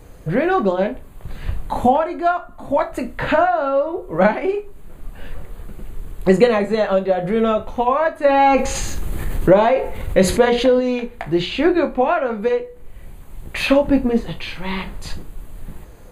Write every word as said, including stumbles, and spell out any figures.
adrenal gland, cortical, cortical, right? It's gonna exert on the adrenal cortex, right? Especially the sugar part of it. Tropic means attract.